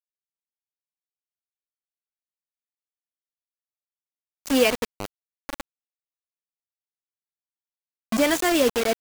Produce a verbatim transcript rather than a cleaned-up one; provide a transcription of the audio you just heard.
Ya no sabía que era